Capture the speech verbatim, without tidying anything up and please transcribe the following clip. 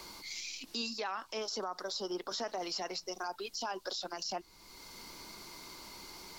y ya eh, se va a proceder pues, a realizar este RAPID al personal sanitario